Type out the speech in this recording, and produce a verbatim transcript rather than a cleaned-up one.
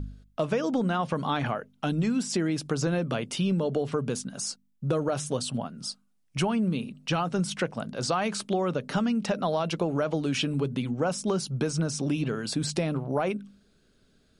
Available now from iHeart, a new series presented by T-Mobile for Business, The Restless Ones. Join me, Jonathan Strickland, as I explore the coming technological revolution with the restless business leaders who stand right